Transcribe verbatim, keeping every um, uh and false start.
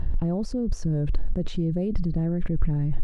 I also observed that she evaded a direct reply,